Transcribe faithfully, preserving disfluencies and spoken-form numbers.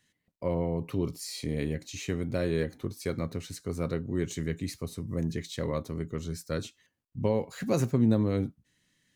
o Turcję. Jak ci się wydaje, jak Turcja na to wszystko zareaguje, czy w jakiś sposób będzie chciała to wykorzystać? Bo chyba zapominamy